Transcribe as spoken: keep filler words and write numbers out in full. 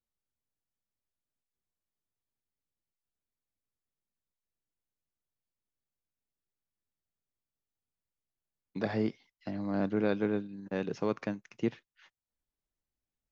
ده حقيقي. يعني هما لولا لولا ال- الإصابات كانت كتير.